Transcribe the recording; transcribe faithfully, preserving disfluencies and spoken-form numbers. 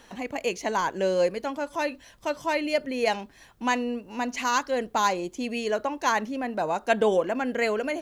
ให้พระเอกฉลาดเลยไม่ต้องค่อยๆค่อยๆเรียบเรียงมันมันช้าเกินไปทีวีเราต้องการที่มันแบบว่ากระโดดแล้วมันเร็วแล้วไม่